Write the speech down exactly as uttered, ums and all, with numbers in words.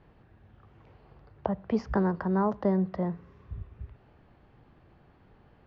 подписка на канал тнт